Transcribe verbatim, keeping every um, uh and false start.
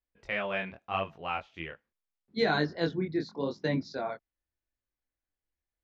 tail end of last year? Yeah, as, as we disclose, thanks, uh,